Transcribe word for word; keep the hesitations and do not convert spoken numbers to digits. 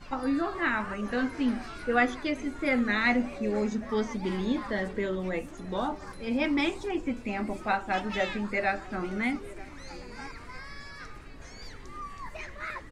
e jogava. Então, assim, eu acho que esse cenário que hoje possibilita pelo Xbox remete a esse tempo passado dessa interação, né?